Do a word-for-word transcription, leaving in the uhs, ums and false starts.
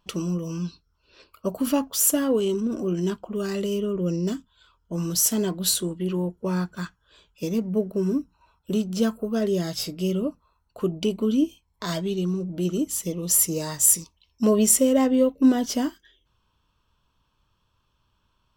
tumulumu. Okuva ku ssaawa emu olunaku lwa leero lwonna omusana gusuubirwa okwaka era ebbugumu lijja kuba lya kigero ku diguli abiri mu bbiri Selusiyasi. Mu biseera by'okumakya